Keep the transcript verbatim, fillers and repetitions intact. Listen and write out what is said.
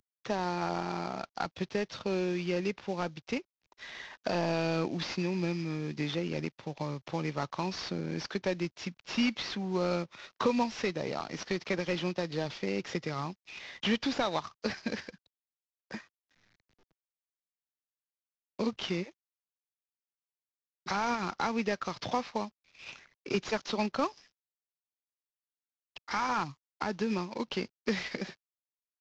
à, à peut-être y aller pour habiter euh, ou sinon même euh, déjà y aller pour, euh, pour les vacances. Est-ce que tu as des types tips ou euh, comment c'est d'ailleurs? Est-ce que quelle région tu as déjà fait, et cetera. Je veux tout savoir. Ok. Ah, ah oui, d'accord, trois fois. Et tu y retournes quand? Ah, à demain, ok.